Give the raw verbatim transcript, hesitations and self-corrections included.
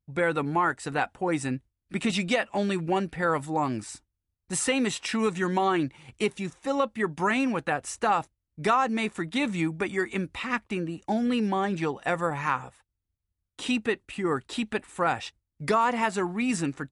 bear the marks of that poison because you get only one pair of lungs. The same is true of your mind. If you fill up your brain with that stuff, God may forgive you, but you're impacting the only mind you'll ever have. Keep it pure. Keep it fresh. God has a reason for